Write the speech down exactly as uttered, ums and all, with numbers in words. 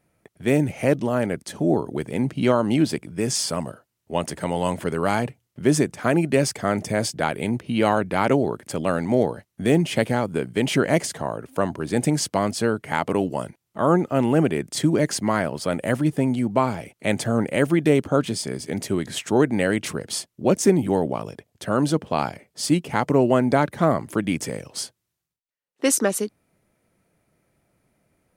Then headline a tour with N P R Music this summer. Want to come along for the ride? Visit tiny desk contest dot n p r dot org to learn more. Then check out the Venture X card from presenting sponsor Capital One. Earn unlimited two x miles on everything you buy and turn everyday purchases into extraordinary trips. What's in your wallet? Terms apply. See Capital One dot com for details. This message